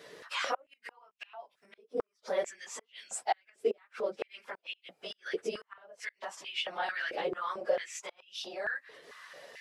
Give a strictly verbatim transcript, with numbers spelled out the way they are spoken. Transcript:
how do you go about making these plans and decisions? And I guess the actual getting from A to B, like, do you have a certain destination in mind where, like, I know I'm going to stay here?